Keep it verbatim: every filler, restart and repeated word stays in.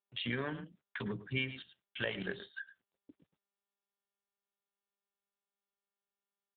Tune to the Peace playlist.